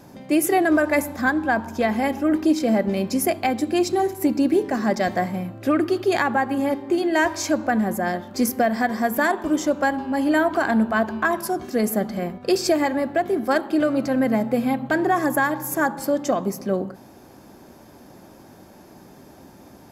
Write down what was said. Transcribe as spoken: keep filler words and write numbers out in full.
तीसरे नंबर का स्थान प्राप्त किया है रुड़की शहर ने, जिसे एजुकेशनल सिटी भी कहा जाता है। रुड़की की आबादी है तीन लाख छप्पन हजार, जिस पर हर हजार पुरुषों पर महिलाओं का अनुपात आठ सौ तिरसठ है। इस शहर में प्रति वर्ग किलोमीटर में रहते हैं पंद्रह हजार सात सौ चौबीस लोग।